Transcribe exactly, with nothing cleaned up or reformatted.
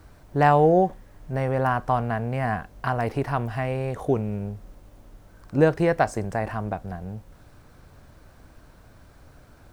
แล้วในเวลาตอนนั้นเนี่ยอะไรที่ทำให้คุณเลือกที่จะตัดสินใจทำแบบนั้น